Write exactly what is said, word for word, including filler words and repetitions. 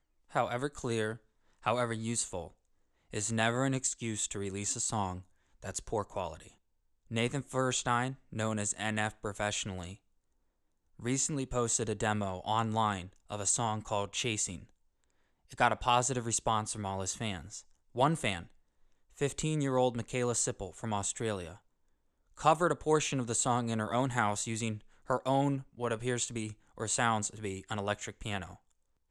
however clear, however useful, is never an excuse to release a song that's poor quality. Nathan Feuerstein, known as N F professionally, recently posted a demo online of a song called Chasing. It got a positive response from all his fans. One fan, fifteen-year-old Michaela Sipple from Australia, covered a portion of the song in her own house using her own what appears to be or sounds to be an electric piano.